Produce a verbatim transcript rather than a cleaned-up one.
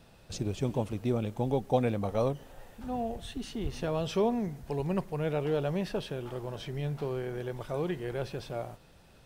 situación conflictiva en el Congo con el embajador? No, sí, sí, se avanzó en por lo menos poner arriba de la mesa, o sea, el reconocimiento de, del embajador, y que gracias a,